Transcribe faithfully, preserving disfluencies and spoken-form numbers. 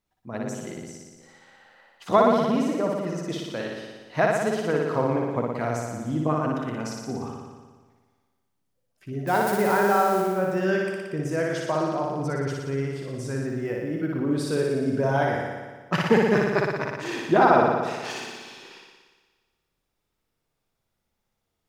meines Lebens. Ich freue mich riesig auf dieses Gespräch. Herzlich willkommen im Podcast, lieber Andreas Buhr. Vielen Dank für die Einladung, lieber Dirk. Ich bin sehr gespannt auf unser Gespräch und sende dir liebe Grüße in die Berge. Ja.